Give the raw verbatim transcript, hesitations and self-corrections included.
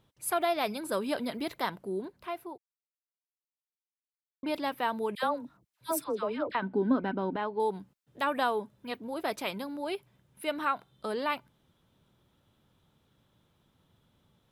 Sau đây là những dấu hiệu nhận biết cảm cúm, thai phụ. Đặc biệt là vào mùa đông, một số dấu hiệu cảm cúm ở bà bầu bao gồm đau đầu, nghẹt mũi và chảy nước mũi, viêm họng, ớn lạnh.